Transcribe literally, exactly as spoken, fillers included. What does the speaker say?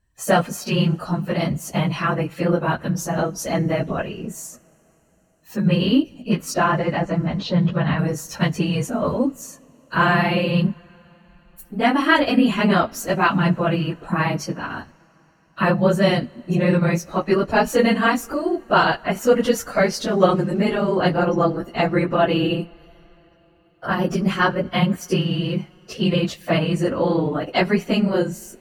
self-esteem, confidence, and how they feel about themselves and their bodies. For me, it started, as I mentioned, when I was twenty years old. I never had any hang-ups about my body prior to that. I wasn't, you know, the most popular person in high school, but I sort of just coasted along in the middle. I got along with everybody. I didn't have an angsty teenage phase at all. Like, everything was